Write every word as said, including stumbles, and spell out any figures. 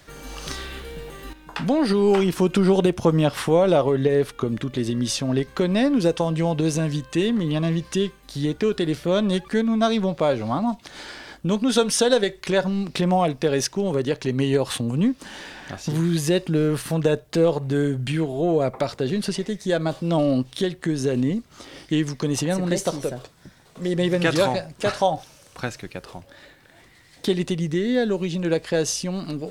Bonjour, il faut toujours des premières fois, la relève comme toutes les émissions les connaît, nous attendions deux invités, mais il y a un invité qui était au téléphone et que nous n'arrivons pas à joindre. Donc nous sommes seuls avec Clément Alterescu, on va dire que les meilleurs sont venus. Merci. Vous êtes le fondateur de Bureau à partager, une société qui a maintenant quelques années et vous connaissez bien le monde des startups. Mais, mais il va nous dire quatre ans. Presque quatre ans. Quelle était l'idée à l'origine de la création ?